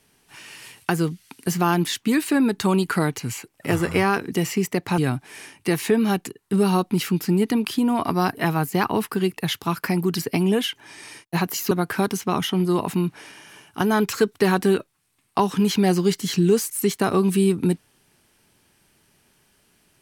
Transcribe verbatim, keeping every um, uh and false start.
Also es war ein Spielfilm mit Tony Curtis. Also Aha. er, das hieß Der Papier. Der Film hat überhaupt nicht funktioniert im Kino, aber er war sehr aufgeregt, er sprach kein gutes Englisch. Er hat sich so, aber Curtis war auch schon so auf einem anderen Trip, der hatte auch nicht mehr so richtig Lust, sich da irgendwie mit